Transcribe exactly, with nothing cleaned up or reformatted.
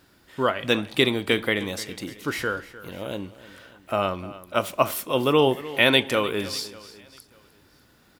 right, than getting a good grade in the S A T. For sure. You know, and um, a, a, a little anecdote is